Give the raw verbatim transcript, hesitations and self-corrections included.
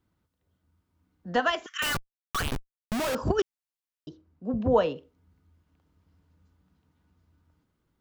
давай сыграем мой хуй губой